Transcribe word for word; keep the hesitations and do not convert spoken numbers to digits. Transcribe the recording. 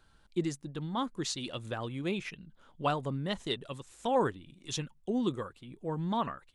It is the democracy of valuation, while the method of authority is an oligarchy or monarchy.